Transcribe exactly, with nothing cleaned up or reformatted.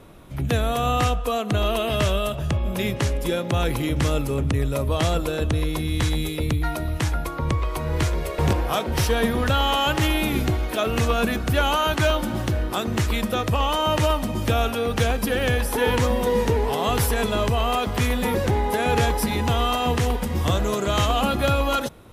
జ్ఞాపన నిత్య మహిమలో నిలవాలని అక్షయుడాని కల్వరి త్యాగం అంకిత భావం కలుగజేసెను ఆశల వాకిలి తెరచినావు అనురాగ